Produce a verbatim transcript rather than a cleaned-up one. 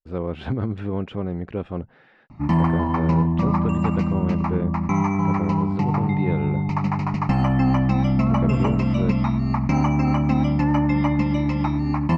Zauważ, że mam wyłączony mikrofon. Taka, często widzę taką jakby taką złotą biel. Taka biel z...